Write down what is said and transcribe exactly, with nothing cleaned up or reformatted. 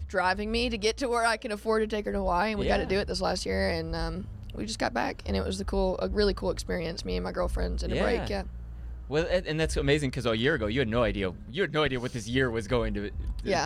driving me to get to where I can afford to take her to Hawaii, and we yeah. got to do it this last year, and um, we just got back, and it was the cool, a really cool experience. Me and my girlfriends in a yeah. break, yeah. Well, and that's amazing because a year ago you had no idea. You had no idea what this year was going to. to yeah.